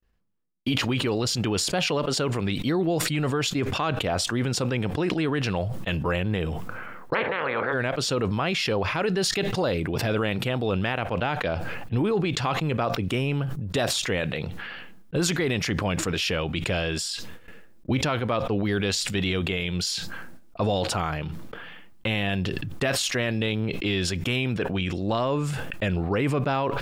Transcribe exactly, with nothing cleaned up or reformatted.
Each week you'll listen to a special episode from the Earwolf University of Podcast, or even something completely original and brand new. Right now you'll hear an episode of my show, How Did This Get Played?, with Heather Ann Campbell and Matt Apodaca, and we will be talking about the game Death Stranding. Now, this is a great entry point for the show because we talk about the weirdest video games of all time. And Death Stranding is a game that we love and rave about,